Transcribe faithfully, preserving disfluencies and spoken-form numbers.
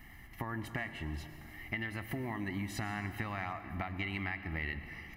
for inspections. And there's a form that you sign and fill out about getting them activated.